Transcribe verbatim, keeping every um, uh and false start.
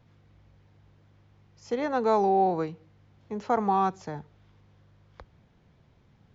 сиреноголовый информация